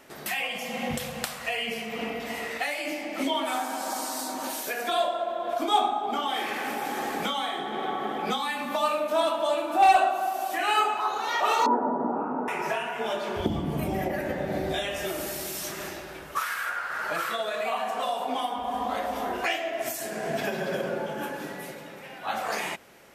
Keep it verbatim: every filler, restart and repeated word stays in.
Eight. Eight. Eight. Come on now. Let's go. Come on. Nine. Nine. Nine. Bottom top. Bottom top. Get up. Oh. Exactly what you want. Excellent. Let's go, Eddie. Let's go. Come on.